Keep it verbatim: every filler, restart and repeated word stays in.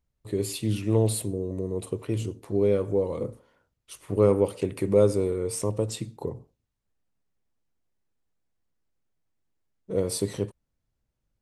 que si je lance mon, mon entreprise, je pourrais avoir, euh, je pourrais avoir quelques bases euh, sympathiques, quoi. Euh, secret.